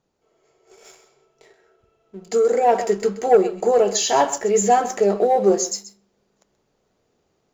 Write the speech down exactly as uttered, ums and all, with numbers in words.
дурак ты тупой город шацк рязанская область